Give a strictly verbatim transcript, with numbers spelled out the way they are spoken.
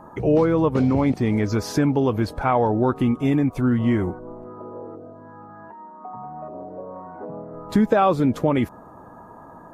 The oil of anointing is a symbol of His power working in and through you. two thousand twenty